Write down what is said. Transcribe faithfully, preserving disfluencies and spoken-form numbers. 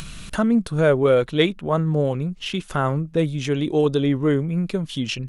Coming to her work late one morning, she found the usually orderly room in confusion.